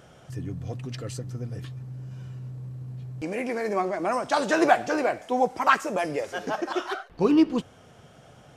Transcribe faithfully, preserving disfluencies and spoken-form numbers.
थे जो बहुत कुछ कर सकते थे लाइफ में। इमीडिएटली मेरे दिमाग में मैंने बोला चल जल्दी बैठ जल्दी बैठ, तो वो फटाक से बैठ गया। कोई नहीं पूछ